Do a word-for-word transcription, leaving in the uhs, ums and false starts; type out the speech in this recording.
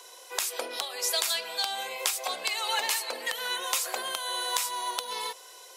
Hỏi rằng anh ơi còn yêu em nữa không?